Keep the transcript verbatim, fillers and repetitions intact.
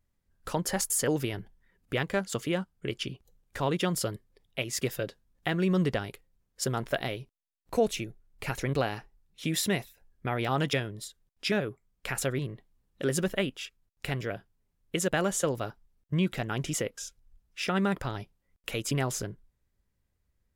Contest Sylvian, Bianca Sophia Ricci, Carly Johnson, A. Skifford, Emily Mundydyke, Samantha A. Cortu, Catherine Blair, Hugh Smith, Mariana Jones, Joe, Katharine, Elizabeth H., Kendra, Isabella Silva, Nuka ninety-six, Shy Magpie, Katie Nelson.